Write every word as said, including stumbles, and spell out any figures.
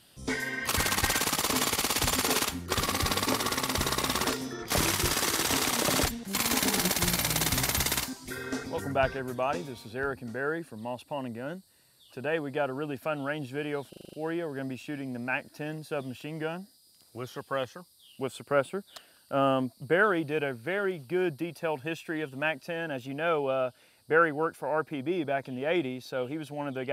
Welcome back, everybody. This is Eric and Barry from Moss Pawn and Gun. Today we got a really fun range video for you. We're going to be shooting the Mac ten submachine gun. With suppressor. With suppressor. Um, Barry did a very good detailed history of the Mac ten. As you know, uh, Barry worked for R P B back in the eighties, so he was one of the guys